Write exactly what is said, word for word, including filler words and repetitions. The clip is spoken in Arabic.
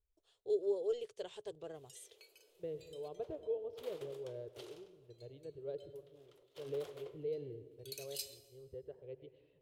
وقول لي اقتراحاتك بره مصر. ماشي. هو عامة جوه مصر يعني هو بيقولوا ان مارينا دلوقتي برضه اللي هي الحاجات اللي هي المارينا واحد واثنين وثلاثة الحاجات دي